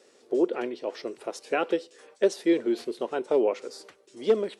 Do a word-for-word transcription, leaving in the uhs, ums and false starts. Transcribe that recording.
Boot eigentlich auch schon fast fertig, es fehlen höchstens noch ein paar Washes. Wir möchten